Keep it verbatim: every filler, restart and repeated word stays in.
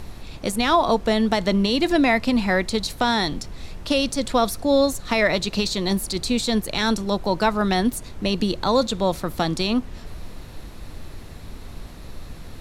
is now open by the Native American Heritage Fund. K through twelve schools, higher education institutions, and local governments may be eligible for funding.